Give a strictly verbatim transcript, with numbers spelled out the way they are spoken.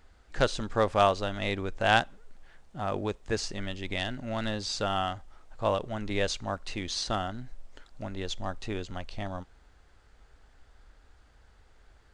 custom profiles I made with that, uh, with this image again. One is, uh, I call it one D S Mark two Sun. one D S Mark two is my camera.